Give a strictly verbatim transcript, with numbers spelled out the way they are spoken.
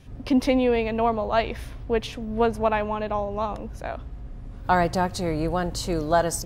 continuing a normal life, which was what I wanted all along. So. All right, doctor, you want to let us